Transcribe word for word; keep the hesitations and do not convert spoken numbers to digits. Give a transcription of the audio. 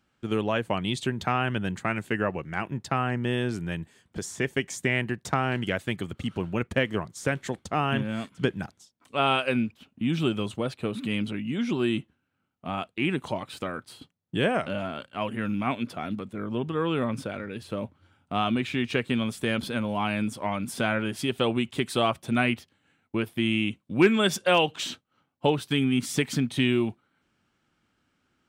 their life on Eastern time and then trying to figure out what Mountain Time is and then Pacific Standard Time. You got to think of the people in Winnipeg. They're on Central Time. Yeah. It's a bit nuts. Uh, and usually those West Coast games are usually uh, eight o'clock starts. Yeah. Uh, out here in Mountain Time, but they're a little bit earlier on Saturday. So uh, make sure you check in on the Stamps and the Lions on Saturday. C F L week kicks off tonight with the winless Elks hosting the six and two